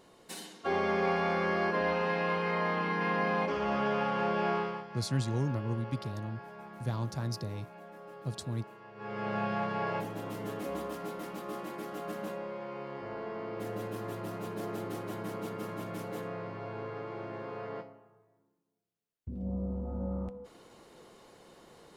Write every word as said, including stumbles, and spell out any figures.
Listeners, you'll remember we began on Valentine's Day of twenty.